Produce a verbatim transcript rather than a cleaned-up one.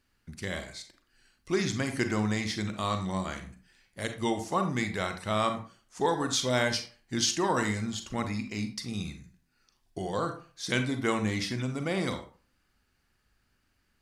and cast. Please make a donation online at gofundme.com forward slash historians 2018 or send a donation in the mail.